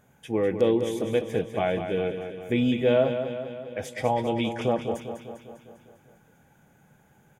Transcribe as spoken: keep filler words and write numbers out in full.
were those submitted by the Vega Astronomy Club of